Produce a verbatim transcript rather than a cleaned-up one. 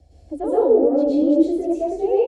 Has that really changed since yesterday?